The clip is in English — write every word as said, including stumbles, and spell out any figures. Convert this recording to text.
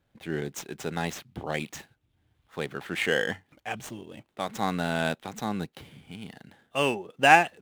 through. It's it's a nice bright flavor for sure. Absolutely. Thoughts on the thoughts on the can? Oh, that